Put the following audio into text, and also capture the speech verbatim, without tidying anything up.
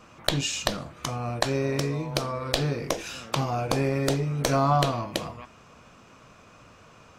Krishna, Hare Hare, Hare Rama,